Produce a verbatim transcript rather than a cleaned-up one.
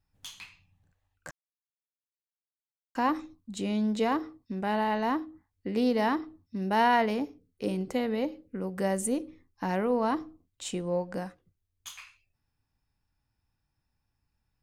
Ka, Jinja, Mbalala, Lira, Mbale, Entebbe, Lugazi, Arua, Kiboga.